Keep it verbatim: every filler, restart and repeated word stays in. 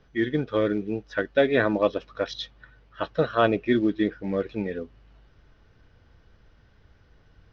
Эргэн тойронд нь цагдаагийн хамгаалалт гарч Хатан хааны гэр бүлийнхэн морилон ирэв.